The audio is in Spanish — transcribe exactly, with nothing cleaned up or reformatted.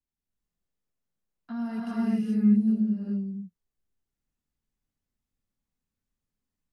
Ay, qué lindo.